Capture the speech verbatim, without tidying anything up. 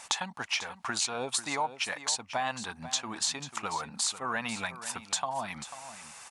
Temperature preserves the objects abandoned to its influence for any length of time.